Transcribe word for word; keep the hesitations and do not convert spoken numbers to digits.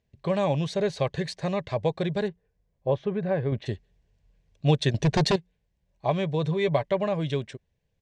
ଠିକଣା ଅନୁସାରେ ସଠିକ୍ ସ୍ଥାନ ଠାବ କରିବାରେ ଅସୁବିଧା ହେଉଛି। ମୁଁ ଚିନ୍ତିତ ଯେ ଆମେ ବୋଧହୁଏ ବାଟବଣା ହୋଇଯାଉଛୁ।